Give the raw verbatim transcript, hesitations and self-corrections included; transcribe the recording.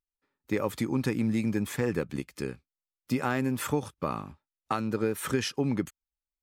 der auf die unter ihm liegenden Felder blickte. Die einen fruchtbar, andere frisch umgepflanzt,